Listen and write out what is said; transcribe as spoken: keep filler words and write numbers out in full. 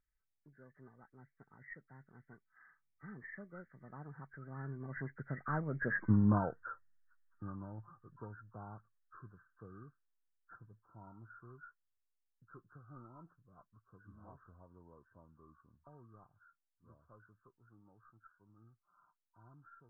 guilty and all that, and I, I sit back and I think, I am so grateful that I don't have to rely on emotions, because I would just melt. You know, it goes back to the faith, to the promises, to, to hang on to that, because you have to have the right foundation. Oh yes, yeah. Because if it was emotions for me, I'm so